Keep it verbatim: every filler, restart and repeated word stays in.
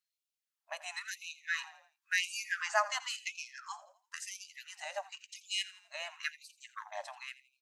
Mày tìm thấy là gì? Mày mày mày giao tiếp đi, tại vì không tại sao nghĩ được như thế trong khi trong game em em chỉ nhìn bạn bè trong game.